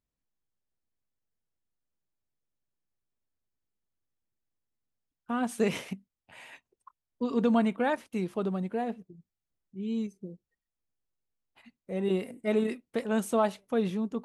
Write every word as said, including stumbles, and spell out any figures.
Ah, sei. O, o do Minecraft? Foi do Minecraft? Isso. Ele, ele pe- lançou, acho que foi junto